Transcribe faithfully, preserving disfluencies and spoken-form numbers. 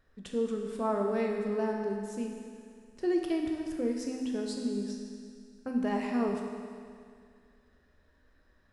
The children far away over land and sea, till he came to the Thracian Chersonese, and there held.